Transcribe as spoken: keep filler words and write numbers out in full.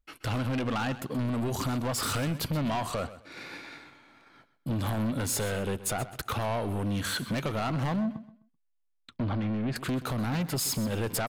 Da habe ich mir überlegt, um eine Wochenende, was könnte man machen? Und habe ein Rezept gehabt, das ich mega gerne habe. Und habe irgendwie das Gefühl gehabt, nein, das Rezept